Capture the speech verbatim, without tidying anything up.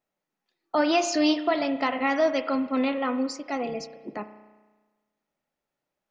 Hoy es su hijo el encargado de componer la música del espectáculo.